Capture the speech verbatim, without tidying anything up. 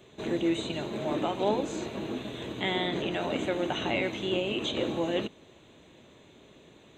produce, you know, more bubbles. And, you know, if it were the higher pH, it would